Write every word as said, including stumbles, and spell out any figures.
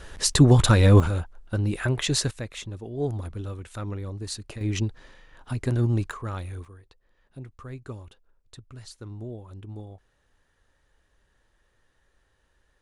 as to what I owe her, and the anxious affection of all my beloved family on this occasion, I can only cry over it, and pray God to bless them more and more.